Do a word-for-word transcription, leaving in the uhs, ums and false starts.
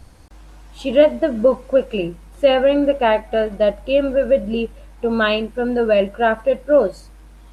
She read the book quickly, savouring the characters that came vividly to mind from the well-crafted prose.